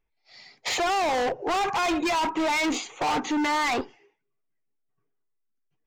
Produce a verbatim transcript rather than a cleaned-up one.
So, what are your plans for tonight?